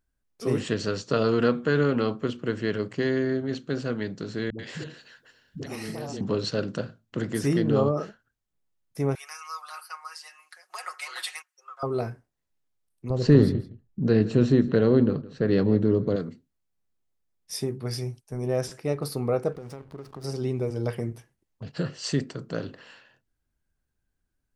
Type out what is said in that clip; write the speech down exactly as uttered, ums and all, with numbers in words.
Uy, ¿sí? esa está dura, pero no, pues prefiero que mis pensamientos se tomen así en voz alta, porque es que Sí, no, no, ¿te imaginas no hablar jamás ya nunca? Bueno, que hay mucha gente que no habla, no de por sí. sí, de hecho sí, pero bueno, sería muy duro para mí. Sí, pues sí, tendrías que acostumbrarte a pensar puras cosas lindas de la gente. Sí, total.